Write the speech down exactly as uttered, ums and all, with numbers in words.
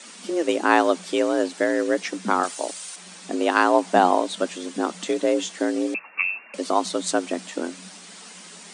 King of the Isle of Kila is very rich and powerful, and the Isle of Bells, which is about two days' journey, is also subject to him.